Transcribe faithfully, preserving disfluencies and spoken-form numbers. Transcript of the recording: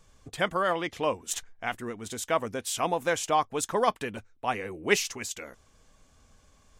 temporarily closed after it was discovered that some of their stock was corrupted by a wish twister.